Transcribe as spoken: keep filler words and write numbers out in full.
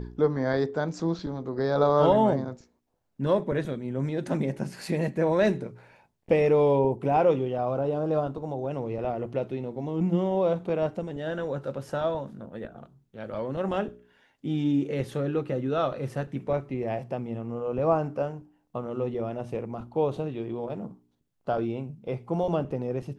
Los míos ahí están sucios, me toca ir a lavarlos, No, imagínate. no, por eso, a mí los míos también están sucios en este momento. Pero claro, yo ya ahora ya me levanto como, bueno, voy a lavar los platos y no como, no, voy a esperar hasta mañana o hasta pasado. No, ya, ya lo hago normal. Y eso es lo que ha ayudado. Ese tipo de actividades también a uno lo levantan, a uno lo llevan a hacer más cosas. Y yo digo, bueno, está bien. Es como mantener ese